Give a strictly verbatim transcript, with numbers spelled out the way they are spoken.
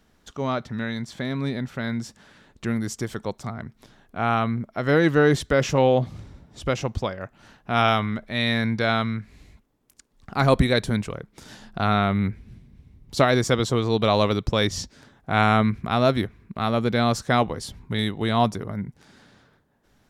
to go out to Marion's family and friends during this difficult time. Um, a very, very special, special player. Um, and um, I hope you got to enjoy it. Um, sorry, this episode was a little bit all over the place. Um, I love you. I love the Dallas Cowboys. We we all do. And